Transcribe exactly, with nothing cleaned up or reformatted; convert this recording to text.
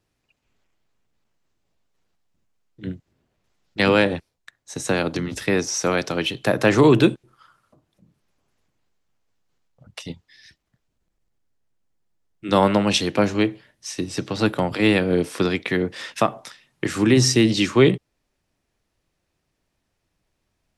Hmm. Et ouais, c'est ça, en deux mille treize, ça ouais, t'aurais dû- T'as t'as joué aux deux? Ok. Non, non, moi j'y ai pas joué. C'est c'est pour ça qu'en vrai, euh, faudrait que. Enfin, je voulais essayer d'y jouer.